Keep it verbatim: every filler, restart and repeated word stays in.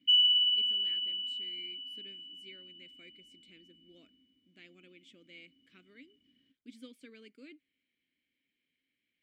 it's allowed them to sort of zero in their focus in terms of what they want to ensure they're covering, which is also really good.